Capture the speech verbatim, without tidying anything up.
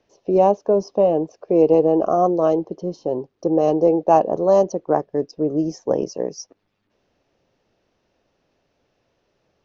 Fiasco's fans created an online petition demanding that Atlantic Records release Lasers.